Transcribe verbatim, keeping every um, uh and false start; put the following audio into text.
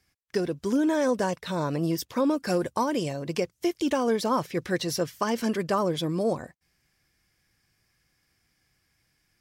Go to Blue Nile dot com and use promo code AUDIO to get fifty dollars off your purchase of five hundred dollars or more.